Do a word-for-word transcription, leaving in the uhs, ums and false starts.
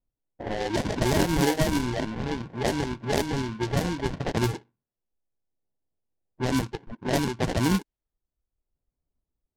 آه لا خلاهم هو ال- يعني ايه يعمل يعمل ديزاين بيستخدمه، يعمل يعمل تصاميم